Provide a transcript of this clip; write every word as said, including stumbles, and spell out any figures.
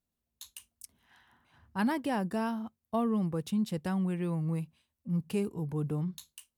Anaghị aga ọrụ ụbọchị ncheta nnwere onwe nke obodo m.